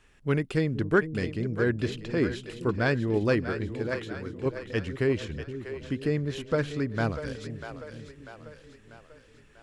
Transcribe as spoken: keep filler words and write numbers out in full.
When it came to brickmaking, their distaste for manual labor in connection with book education became especially manifest.